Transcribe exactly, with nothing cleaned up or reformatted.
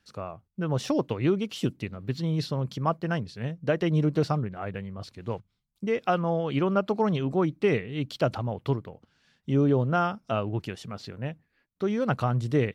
ですか。でもショート遊撃手っていうのは別にその決まってないんですね。大体に塁とさん塁の間にいますけど、であのいろんなところに動いて来た球を取るというような動きをしますよね。というような感じで、